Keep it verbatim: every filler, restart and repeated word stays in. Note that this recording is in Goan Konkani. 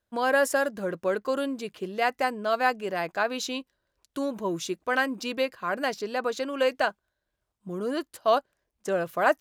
मरसर धडपड करून जिखिल्ल्या त्या नव्या गिरायकाविशीं तूं भौशीकपणान जीबेक हाड नाशिल्लेभशेन उलयता, म्हणूनच हो जळफळाट